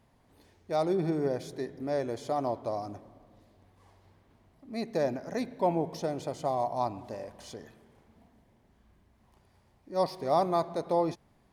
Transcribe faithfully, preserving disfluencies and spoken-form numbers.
Ja lyhyesti meille sanotaan, miten rikkomuksensa saa anteeksi. Jos te annatte toiselle